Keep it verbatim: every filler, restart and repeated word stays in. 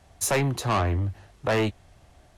same time, they